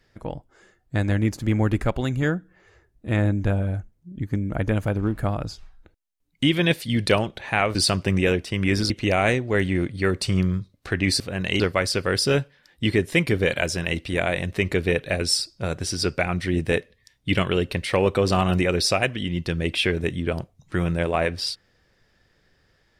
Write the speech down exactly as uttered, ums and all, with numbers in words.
and there needs to be more decoupling here, and uh, you can identify the root cause. Even if you don't have something the other team uses A P I where you your team produces an A P I or vice versa, you could think of it as an A P I and think of it as uh, this is a boundary that you don't really control what goes on on the other side, but you need to make sure that you don't ruin their lives.